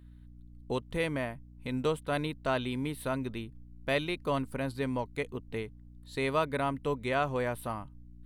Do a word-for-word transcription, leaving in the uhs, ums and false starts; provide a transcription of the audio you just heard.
ਉਥੇ ਮੈਂ ਹਿੰਦੁਸਤਾਨੀ ਤਾਲੀਮੀ ਸੰਘ ਦੀ ਪਹਿਲੀ ਕਾਨਫਰੰਸ ਦੇ ਮੌਕੇ ਉੱਤੇ ਸੇਵਾਗਰਾਮ ਤੋਂ ਗਿਆ ਹੋਇਆ ਸਾਂ.